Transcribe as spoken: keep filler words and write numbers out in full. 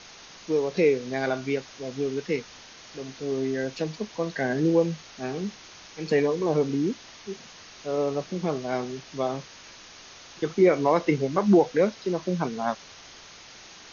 vừa có thể ở nhà làm việc và vừa có thể đồng thời ờ, chăm sóc con cái luôn. Đấy, em thấy nó cũng là hợp lý. Ờ, nó không hẳn là, và nhiều khi là nó là tình huống bắt buộc nữa chứ nó không hẳn là